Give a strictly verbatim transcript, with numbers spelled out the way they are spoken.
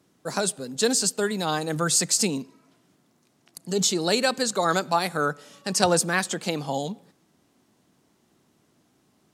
her husband. Genesis thirty-nine and verse sixteen. Then she laid up his garment by her until his master came home.